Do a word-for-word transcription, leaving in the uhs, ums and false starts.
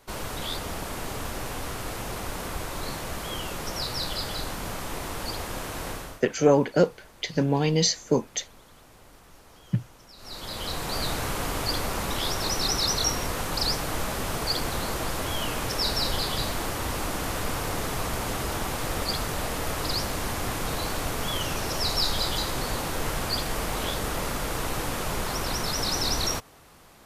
that rolled up to the miner's foot.